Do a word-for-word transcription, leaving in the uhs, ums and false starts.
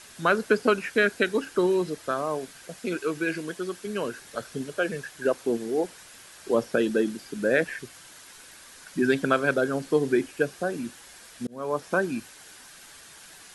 Mas o pessoal diz que é, que é gostoso e tal. Assim, eu vejo muitas opiniões. Assim, muita gente que já provou o açaí daí do Sudeste dizem que na verdade é um sorvete de açaí. Não é o açaí.